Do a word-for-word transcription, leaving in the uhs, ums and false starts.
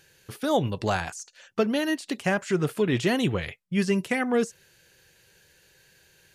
film the blast, but managed to capture the footage anyway, using cameras